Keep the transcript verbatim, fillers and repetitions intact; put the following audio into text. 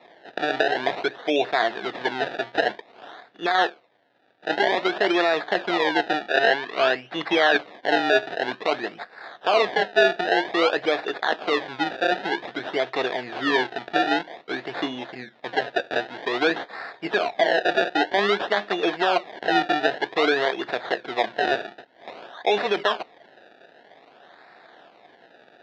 and then it messed with four thousand, which is a massive jump. Now, again, as I said, when I was testing all different um, uh, D P Is, I didn't notice any problems. Auto testers can also adjust its acceleration defense, which you can see I've got it on zero completely, but you can see you can adjust it as you say this. You can uh, adjust the angle snapping as well, and you can adjust the polling rate, which I've set to one percent. Also the back